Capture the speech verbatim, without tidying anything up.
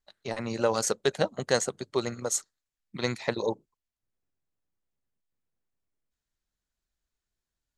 يعني لو هثبتها ممكن اثبت بولينج مثلا. بولينج حلو قوي.